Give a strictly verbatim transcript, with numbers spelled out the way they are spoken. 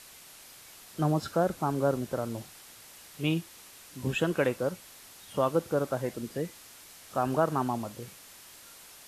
नमस्कार कामगार मित्रांनो, मी भूषण कडेकर स्वागत करत आहे तुमचे कामगार नामामध्ये।